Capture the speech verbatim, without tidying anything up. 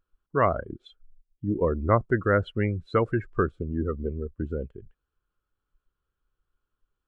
Rise. You are not the grasping, selfish person you have been represented.